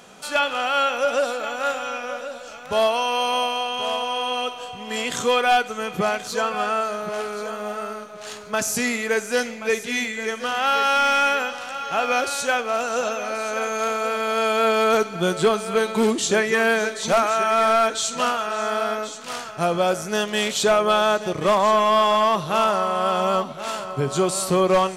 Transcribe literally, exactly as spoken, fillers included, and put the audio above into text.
باد میخورد به پرچمم، مسیر زندگی من عوض شود، به جز به گوشه چشمم عوض نمی شود راهم، به جز تو را